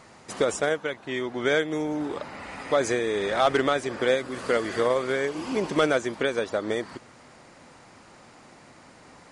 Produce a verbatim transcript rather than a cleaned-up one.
A situação é para que o governo quase abre mais empregos para os jovens, muito mais nas empresas também.